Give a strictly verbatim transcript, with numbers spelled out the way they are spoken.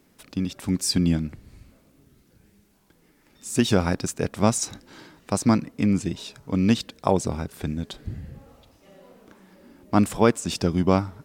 die nicht funktionieren. Sicherheit ist etwas, was man in sich und nicht außerhalb findet. Man freut sich darüber,